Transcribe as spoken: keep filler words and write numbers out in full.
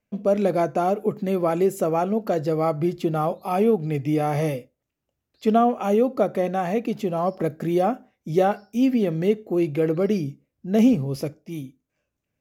पर लगातार उठने वाले सवालों का जवाब भी चुनाव आयोग ने दिया है। चुनाव आयोग का कहना है कि चुनाव प्रक्रिया या ईवीएम में कोई गड़बड़ी नहीं हो सकती।